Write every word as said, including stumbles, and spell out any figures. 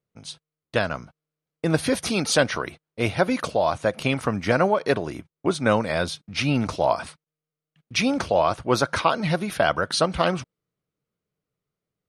Denim. In the fifteenth century, a heavy cloth that came from Genoa, Italy, was known as jean cloth. Jean cloth was a cotton-heavy fabric sometimes